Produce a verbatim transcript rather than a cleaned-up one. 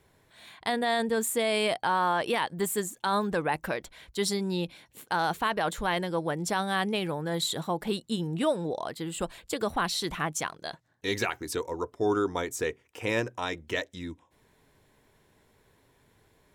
And then they'll say, uh, yeah, this is on the record. 就是你呃发表出来那个文章啊内容的时候可以引用我，就是说这个话是他讲的。Exactly. So a reporter might say, can I get you